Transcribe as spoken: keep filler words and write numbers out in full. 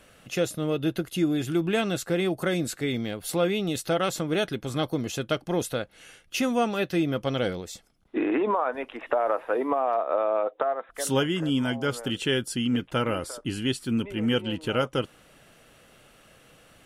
частного детектива из Любляны, скорее украинское имя. В Словении с Тарасом вряд ли познакомишься так просто. Чем вам это имя понравилось? В Словении иногда встречается имя Тарас, известен, например, литератор